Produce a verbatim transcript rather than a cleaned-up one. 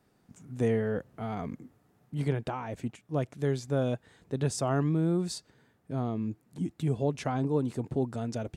they're um, you're gonna die if you tr- like. There's the the disarm moves. Um, you, you hold triangle and you can pull guns out of